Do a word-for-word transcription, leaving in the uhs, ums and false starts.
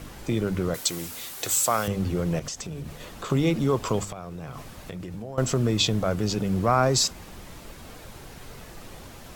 Theater directory to find your next team. Create your profile now and get more information by visiting Rise